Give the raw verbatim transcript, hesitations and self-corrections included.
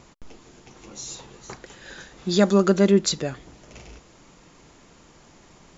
я благодарю тебя